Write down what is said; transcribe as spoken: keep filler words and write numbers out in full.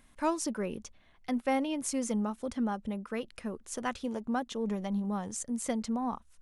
Charles agreed, and Fanny and Susan muffled him up in a great coat so that he looked much older than he was, and sent him off.